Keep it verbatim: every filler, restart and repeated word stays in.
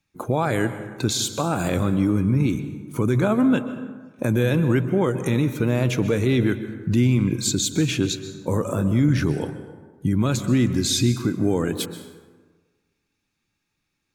required to spy on you and me for the government, and then report any financial behavior deemed suspicious or unusual. You must read the secret war. It's